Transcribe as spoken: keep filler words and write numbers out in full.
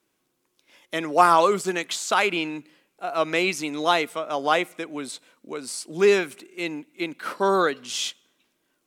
And wow, it was an exciting, uh, amazing life, a, a life that was, was lived in, in courage,